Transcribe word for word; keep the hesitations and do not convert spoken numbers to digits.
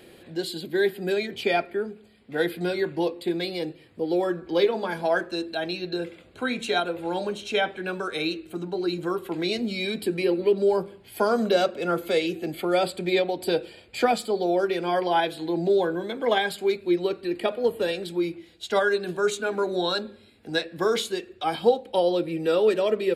This is a very familiar chapter, very familiar book to me, and the Lord laid on my heart that I needed to preach out of Romans chapter number eight for the believer, for me and you to be a little more firmed up in our faith and for us to be able to trust the Lord in our lives a little more. And remember last week we looked at a couple of things. We started in verse number one, and that verse that I hope all of you know, it ought to be a